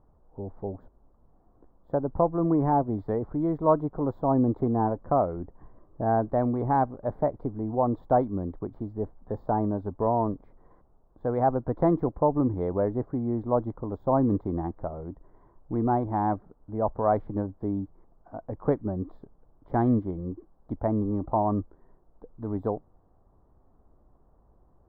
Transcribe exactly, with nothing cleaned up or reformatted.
or false. So the problem we have is that if we use logical assignment in our code, uh, then we have effectively one statement which is the, the same as a branch. So we have a potential problem here, whereas if we use logical assignment in our code, we may have the operation of the uh, equipment changing depending upon the result